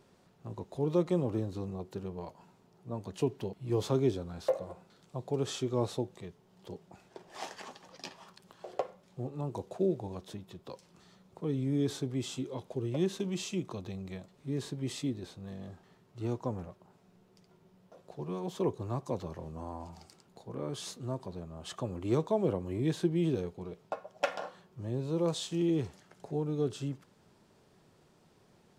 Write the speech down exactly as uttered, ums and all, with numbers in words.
なんかこれだけのレンズになってればなんかちょっと良さげじゃないですか。あ、これシガーソケット。お、なんか工具がついてた。これ ユーエスビーシー。あ、これ ユーエスビーシー か、電源 ユーエスビーシー ですね。リアカメラ、これはおそらく中だろうな。これは中だよな。しかもリアカメラも ユーエスビー だよ。これ珍しい。これが G